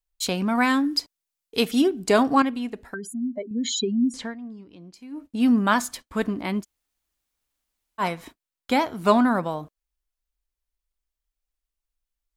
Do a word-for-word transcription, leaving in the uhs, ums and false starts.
shame around. If you don't want to be the person that your shame is turning you into, you must put an end to it. Five, get vulnerable.